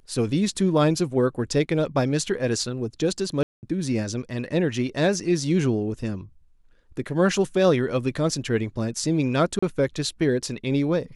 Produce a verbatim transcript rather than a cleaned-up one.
So these two lines of work were taken up by Mister Edison with just as much enthusiasm and energy as is usual with him, the commercial failure of the concentrating plant seeming not to affect his spirits in any way.